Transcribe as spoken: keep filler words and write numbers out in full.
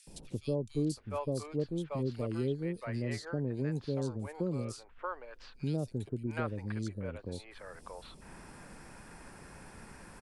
The felt boots and felt slippers made by Jaeger and then summer wind clothes and fur mitts, nothing could be better than these articles.